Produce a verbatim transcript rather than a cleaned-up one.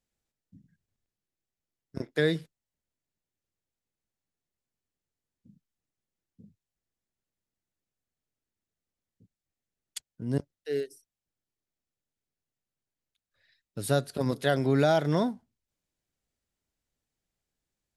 Ok. No, es- o sea, es como triangular, ¿no?